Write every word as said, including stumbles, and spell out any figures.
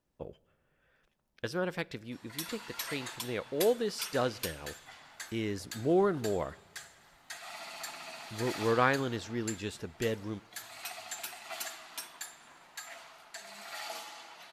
Oh. As a matter of fact, if you if you take the train from there, all this does now is more and more. Rhode Island is really just a bedroom.